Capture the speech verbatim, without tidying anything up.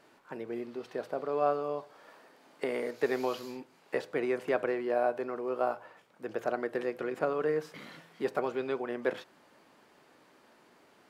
a nivel industria está aprobado, eh, tenemos experiencia previa de Noruega de empezar a meter electrolizadores y estamos viendo que una inversión